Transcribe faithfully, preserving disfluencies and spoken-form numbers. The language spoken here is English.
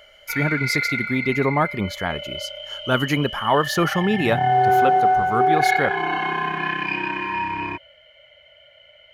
three hundred sixty degree digital marketing strategies, leveraging the power of social media to flip the proverbial script.